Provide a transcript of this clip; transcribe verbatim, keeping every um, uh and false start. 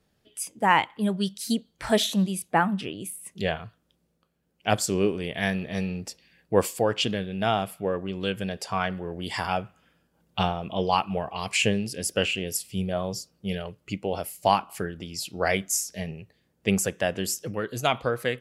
that, you know, we keep pushing these boundaries. Yeah, absolutely. And and we're fortunate enough where we live in a time where we have um, a lot more options, especially as females. You know, people have fought for these rights and things like that. There's, we're, it's not perfect.